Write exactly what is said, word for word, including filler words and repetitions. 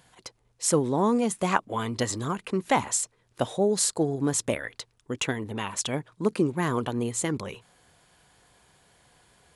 "So long as that one does not confess, the whole school must bear it," returned the master, looking round on the assembly.